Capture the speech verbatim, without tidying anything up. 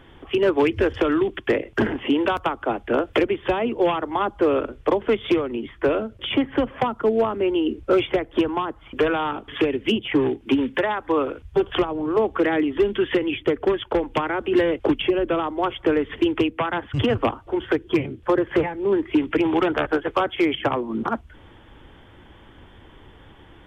nevoită să lupte fiind atacată, trebuie să ai o armată profesionistă. Ce să facă oamenii ăștia chemați de la serviciu, din treabă, toți la un loc, realizându-se niște cozi comparabile cu cele de la moaștele Sfintei Parascheva? Cum să chem? Fără să-i anunți, în primul rând, asta se face eșalonat.